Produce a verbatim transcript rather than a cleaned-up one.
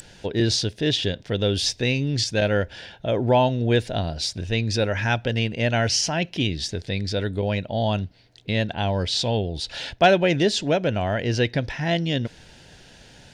is sufficient for those things that are uh, wrong with us, the things that are happening in our psyches, the things that are going on in our souls. By the way, this webinar is a companion